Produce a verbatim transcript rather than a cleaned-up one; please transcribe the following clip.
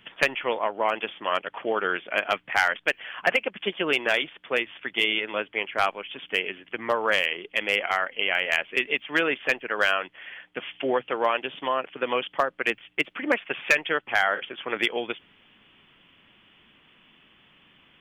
central arrondissement or quarters of Paris. But I think a particularly nice place for gay and lesbian travelers to stay is the Marais, M A R A I S. It, it's really centered around the fourth arrondissement for the most part, but it's it's pretty much the center of Paris. It's one of the oldest